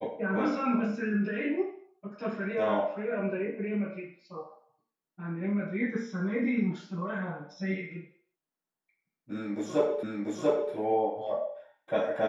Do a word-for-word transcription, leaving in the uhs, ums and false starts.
يعني مثلا بس اللي مضايقني اكتر فريق اه. فريق مضايقني ريال مدريد بصراحه. يعني ريال مدريد السنه دي مستواها سيء جدا. أمم، بالظبط أمم، بالظبط هو كان كان